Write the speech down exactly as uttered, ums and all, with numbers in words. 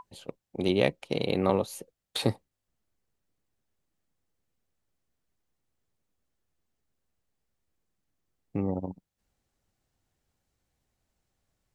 Eso, diría que no lo sé. No.